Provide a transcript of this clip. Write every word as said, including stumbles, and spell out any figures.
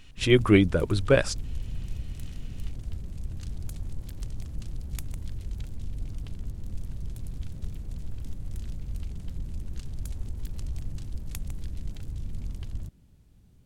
She agreed that was best.